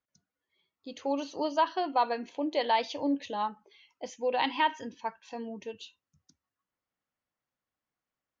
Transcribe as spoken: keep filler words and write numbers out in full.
Die Todesursache war beim Fund der Leiche unklar, es wurde ein Herzinfarkt vermutet.